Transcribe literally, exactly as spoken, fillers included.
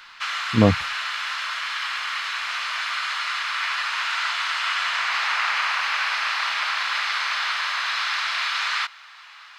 Ma